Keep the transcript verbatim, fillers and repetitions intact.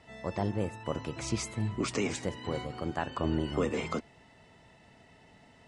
O tal vez porque existe, usted, usted puede contar conmigo. Puede contar.